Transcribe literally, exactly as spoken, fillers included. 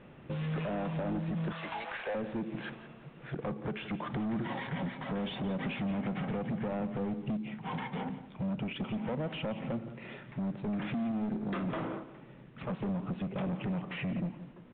Auf einer Seite eingefäselt für etwa die Struktur. Zuerst hier eben schon mal die Probebearbeitung. Und dann tust du ein bisschen vorwärts arbeiten. Und jetzt sind wir feiner und fast immer ein bisschen nach Gefühl.